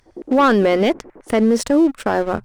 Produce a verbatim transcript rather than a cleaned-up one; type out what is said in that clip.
One minute, said Mister Hoopdriver.